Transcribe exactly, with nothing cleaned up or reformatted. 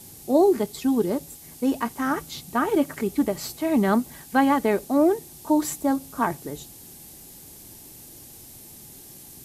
All the true ribs, they attach directly to the sternum via their own costal cartilage.